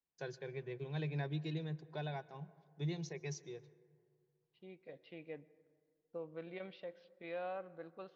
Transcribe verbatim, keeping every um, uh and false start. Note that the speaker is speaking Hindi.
सर्च करके देख लूंगा, लेकिन अभी के लिए मैं तुक्का लगाता हूँ विलियम शेक्सपियर। ठीक है ठीक है, तो विलियम शेक्सपियर बिल्कुल